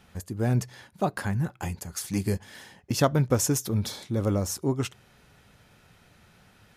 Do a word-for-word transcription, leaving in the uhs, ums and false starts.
Die Band war keine Eintagsfliege. Ich habe mit Bassist und Levelers Urgestein